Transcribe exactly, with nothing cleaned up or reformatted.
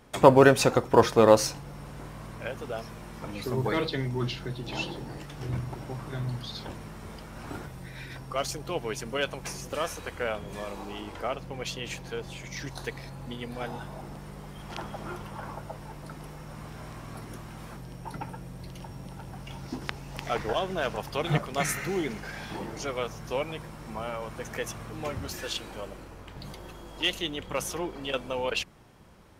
Поборемся, как в прошлый раз. Это да. Что вы картинг больше хотите, что ли? Картинг топовый, тем более там, кстати, трасса такая, ну, и карта помощнее, что-то чуть-чуть так минимально. А главное, во вторник у нас туинг. И уже во вторник, мы, вот, так сказать, могу стать чемпионом. Если не просру ни одного очка.